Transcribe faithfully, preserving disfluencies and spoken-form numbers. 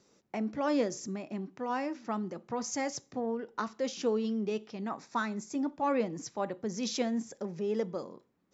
Employers may employ from the process pool after showing they cannot find Singaporeans for the positions available.